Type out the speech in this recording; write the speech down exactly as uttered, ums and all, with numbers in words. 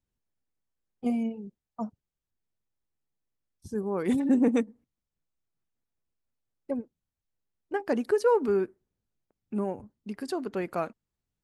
ええ、あ、すごい。でも、なんか陸上部の、陸上部というか、